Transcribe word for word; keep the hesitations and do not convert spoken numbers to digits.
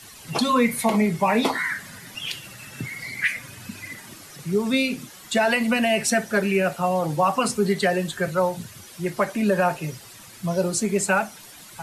Do it for me, buddy. UV, challenge मैंने accept कर लिया था और वापस तुझे चैलेंज कर रहा हूँ ये पट्टी लगा के, मगर उसी के साथ